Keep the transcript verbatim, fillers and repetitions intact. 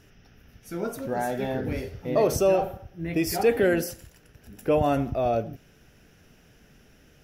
So what's with Dragon. the sticker? Wait. Oh, so McDuff, these McDuff stickers go on... Uh,